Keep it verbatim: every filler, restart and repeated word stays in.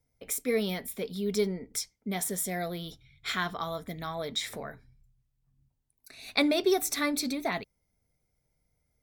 experience that you didn't necessarily have all of the knowledge for. And maybe it's time to do that.